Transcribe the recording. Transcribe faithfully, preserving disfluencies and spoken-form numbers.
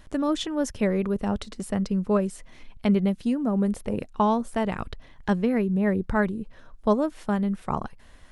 The motion was carried without a dissenting voice, and in a few moments they all set out, a very merry party, full of fun and frolic.